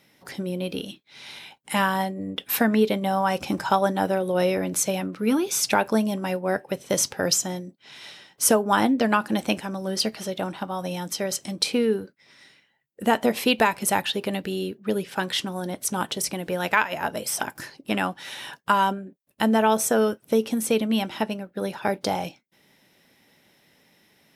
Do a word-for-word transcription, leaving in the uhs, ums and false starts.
community. And for me to know I can call another lawyer and say, I'm really struggling in my work with this person. So one, they're not going to think I'm a loser because I don't have all the answers. And two, that their feedback is actually going to be really functional and it's not just going to be like, ah, yeah, they suck, you know. Um, and that also they can say to me, I'm having a really hard day.